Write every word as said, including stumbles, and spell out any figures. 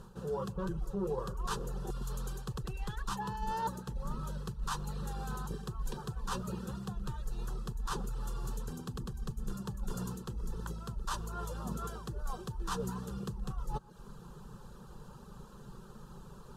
for thirty-four.